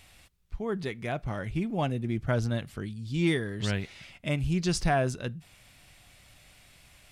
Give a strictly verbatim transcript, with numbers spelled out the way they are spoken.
poor Dick Gephardt, he wanted to be president for years. Right. And he just has a